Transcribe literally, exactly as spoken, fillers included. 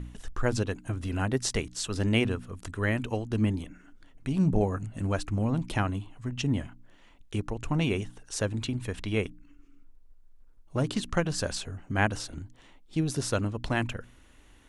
The President of the United States was a native of the Grand Old Dominion, being born in Westmoreland County, Virginia, April twenty-eighth, seventeen fifty-eight. Like his predecessor, Madison, he was the son of a planter.